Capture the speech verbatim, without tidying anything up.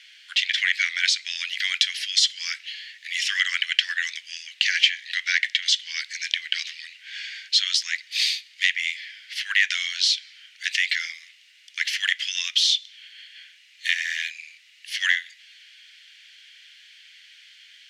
fourteen to twenty pound medicine ball, and you go into a full squat, and you throw it onto a target on the wall, catch it, and go back into a squat, and then do another one. So it's like maybe forty of those, I think um, like forty pull-ups, and forty...